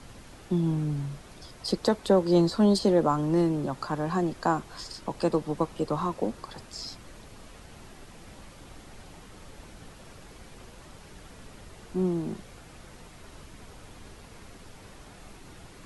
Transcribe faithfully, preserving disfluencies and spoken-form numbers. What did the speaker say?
음. 직접적인 손실을 막는 역할을 하니까 어깨도 무겁기도 하고 그렇지. 음.